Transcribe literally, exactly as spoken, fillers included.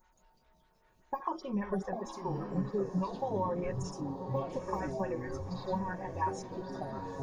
Faculty members at the school include Nobel laureates, Pulitzer Prize winners, and former ambassadors.